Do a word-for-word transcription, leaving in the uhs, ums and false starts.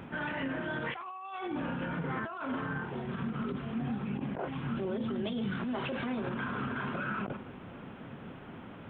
Oh, this is me. I'm not good friend.